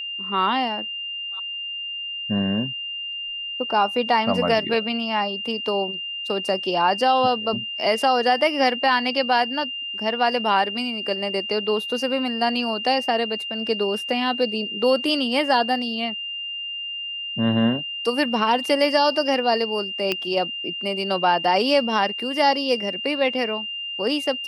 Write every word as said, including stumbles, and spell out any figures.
हाँ यार। हम्म। तो काफी टाइम से समझ घर पे गया। भी नहीं आई थी, तो सोचा कि आ जाओ। अब हम्म। अब ऐसा हो जाता है कि घर पे आने के बाद ना घर वाले बाहर भी नहीं निकलने देते, और दोस्तों से भी मिलना नहीं होता है। सारे बचपन के दोस्त हैं यहाँ पे, दी- दो तीन ही है, ज्यादा नहीं है। हम्म। तो फिर बाहर चले जाओ तो घर वाले बोलते हैं कि अब इतने दिनों बाद आई है, बाहर क्यों जा रही है, घर पे ही बैठे रहो। वही सब